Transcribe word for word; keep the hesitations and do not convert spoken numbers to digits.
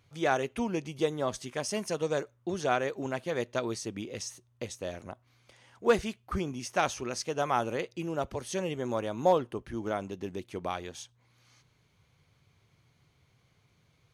avviare tool di diagnostica senza dover usare una chiavetta U S B est- esterna. UEFI quindi sta sulla scheda madre in una porzione di memoria molto più grande del vecchio BIOS.